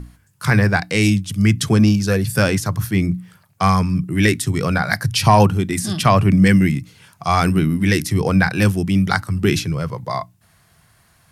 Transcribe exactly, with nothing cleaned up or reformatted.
kind of that age, mid-twenties, early thirties type of thing, um, relate to it on that, like a childhood. It's mm. a childhood memory uh, and we relate to it on that level, being black and British and whatever. But